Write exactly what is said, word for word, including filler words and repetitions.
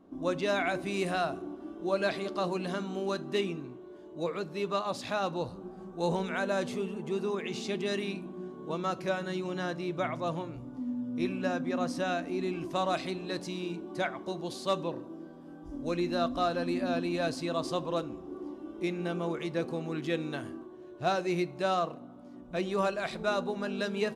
وجاع فيها ولحقه الهم والدين، وعذب أصحابه وهم على جذوع الشجر، وما كان ينادي بعضهم إلا برسائل الفرح التي تعقب الصبر. ولذا قال لآل ياسر صبرا إن موعدكم الجنة. هذه الدار أيها الأحباب من لم يفعل